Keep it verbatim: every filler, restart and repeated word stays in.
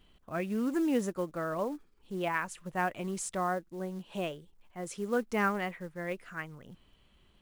"Are you the musical girl?" he asked without any startling hey, as he looked down at her very kindly.